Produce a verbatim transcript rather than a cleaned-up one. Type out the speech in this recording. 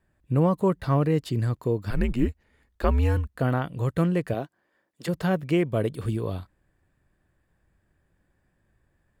ᱱᱚᱣᱟ ᱠᱚ ᱴᱷᱟᱣᱨᱮ ᱪᱤᱱᱦᱟᱹ ᱠᱚ ᱜᱷᱟᱱᱮᱜᱮ ᱠᱟᱹᱢᱤᱭᱟᱱ ᱠᱟᱬᱟᱜ ᱜᱷᱚᱴᱚᱱ ᱞᱮᱠᱟ ᱡᱚᱛᱷᱟᱛ ᱜᱮ ᱵᱟᱹᱲᱤᱡ ᱦᱩᱭᱩᱜᱼᱟ ᱾